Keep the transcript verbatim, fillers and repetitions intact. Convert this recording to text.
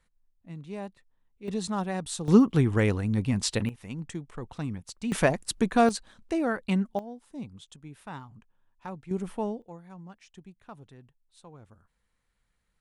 and yet it is not absolutely railing against anything to proclaim its defects, because they are in all things to be found, how beautiful or how much to be coveted soever.